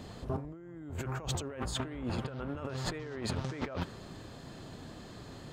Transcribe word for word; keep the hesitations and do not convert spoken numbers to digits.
moved across the red screes. You've done another series of big ups.